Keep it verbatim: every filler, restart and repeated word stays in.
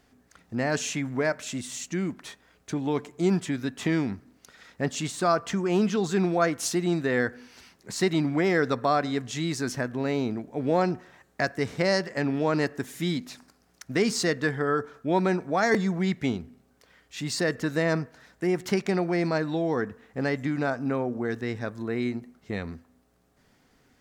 And as she wept, she stooped to look into the tomb. And she saw two angels in white sitting there, sitting where the body of Jesus had lain, one at the head and one at the feet. They said to her, "Woman, why are you weeping?" She said to them, "They have taken away my Lord, and I do not know where they have laid him."